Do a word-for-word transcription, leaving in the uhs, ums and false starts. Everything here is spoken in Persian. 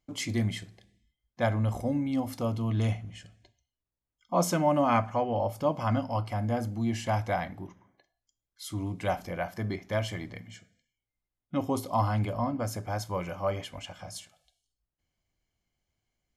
چیده میشد. درون خم میافتاد و له میشد. آسمان و ابرها و آفتاب همه آکنده از بوی شهد انگور بود. سرود رفته رفته بهتر شنیده میشد. نخست آهنگ آن و سپس واژه‌هایش مشخص شد.